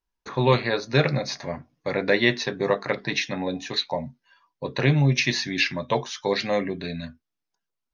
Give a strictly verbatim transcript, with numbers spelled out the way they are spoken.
Психологія здирництва передається бюрократичним ланцюжком, отримуючи свій шматок з кожної людини.